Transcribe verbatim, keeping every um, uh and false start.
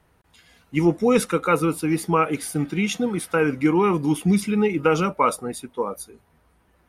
Его поиск оказывается весьма эксцентричным и ставит героя в двусмысленной и даже опасной ситуации.